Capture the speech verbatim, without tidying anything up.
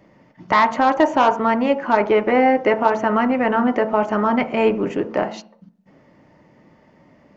در چارت سازمانی کاگبه دپارتمانی به نام دپارتمان A وجود داشت.